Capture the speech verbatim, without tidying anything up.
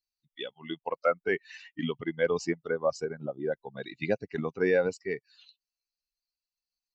limpiamos. Lo importante y lo primero siempre va a ser en la vida comer. Y fíjate que el otro día ves que